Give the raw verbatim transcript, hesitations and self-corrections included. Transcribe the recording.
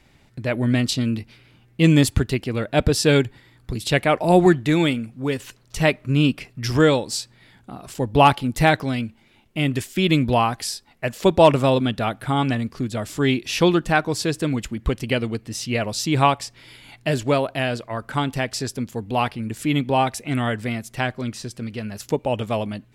that were mentioned in this particular episode. Please check out all we're doing with technique drills uh, for blocking, tackling, and defeating blocks at football development dot com. That includes our free shoulder tackle system, which we put together with the Seattle Seahawks, as well as our contact system for blocking, defeating blocks, and our advanced tackling system. Again, that's football development